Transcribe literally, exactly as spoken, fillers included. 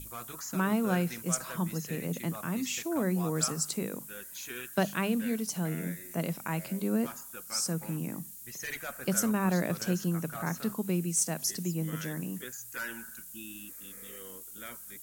My life is complicated, and I'm sure yours is too. But I am here to tell you that if I can do it, so can you. It's a matter of taking the practical baby steps to begin the journry.